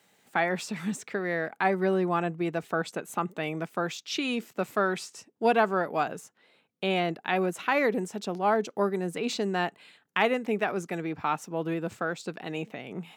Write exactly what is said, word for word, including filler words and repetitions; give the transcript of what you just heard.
fire service career, I really wanted to be the first at something, the first chief, the first whatever it was. And I was hired in such a large organization that I didn't think that was going to be possible to be the first of anything.